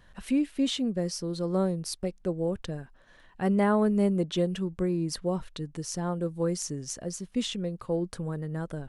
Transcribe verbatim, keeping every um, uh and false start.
A few fishing vessels alone specked the water, and now and then the gentle breeze wafted the sound of voices as the fishermen called to one another.